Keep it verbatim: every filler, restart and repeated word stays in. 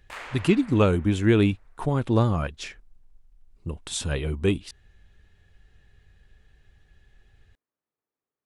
The giddy globe is really quite large, not to say obese.